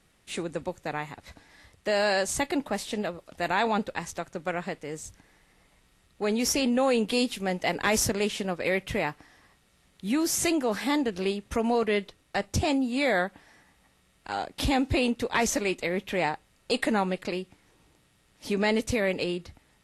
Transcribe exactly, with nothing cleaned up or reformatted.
with the book that I have. The second question of, that I want to ask Doctor Barakat is, when you say no engagement and isolation of Eritrea, you single-handedly promoted a ten-year uh, campaign to isolate Eritrea economically, humanitarian aid,